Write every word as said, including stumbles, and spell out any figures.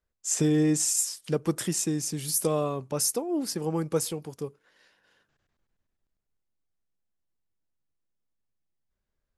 C'est c'est- la poterie, c'est c'est juste un passe-temps ou c'est vraiment une passion pour toi?